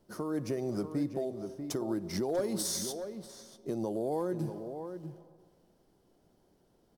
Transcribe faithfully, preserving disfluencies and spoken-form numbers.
encouraging the people to rejoice in the Lord.